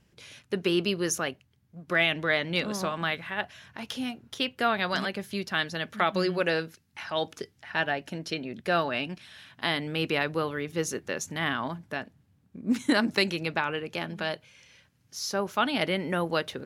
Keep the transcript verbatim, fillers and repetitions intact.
the baby was like brand, brand new. Oh. So I'm like, I can't keep going. I went like a few times, and it probably mm-hmm. would have helped had I continued going. And maybe I will revisit this now that I'm thinking about it again. But so funny. I didn't know what to